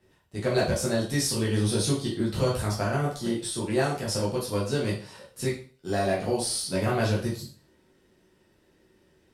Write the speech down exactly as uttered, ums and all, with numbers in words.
Tu es comme la personnalité sur les réseaux sociaux qui est ultra transparente, qui est souriante. Quand ça va pas, tu vas le dire, mais tu sais, la, la grosse, la grande majorité qui